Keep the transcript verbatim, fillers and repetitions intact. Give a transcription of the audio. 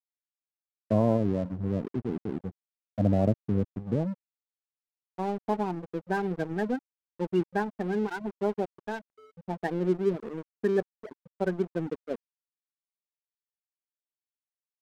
آه، يعني هو إيه ده، إيه ده، إيه ده! أنا ما أعرفش هي بتتباع؟ آه طبعًا بتتباع مجمدة، وبيتباع كمان معاها الجزر بتاعها اللي أنتِ هتعملي بيها، لإن البسلة بتبقى مسكرة جدًا بالجزر.